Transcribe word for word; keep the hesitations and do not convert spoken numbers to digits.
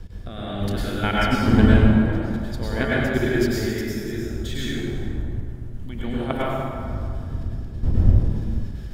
Um, to the maximum. So our f in this case is two. We don't have